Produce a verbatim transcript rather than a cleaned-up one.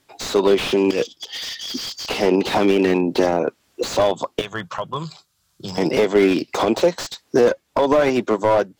solution that can come in and uh, solve every problem in every context. That although he provide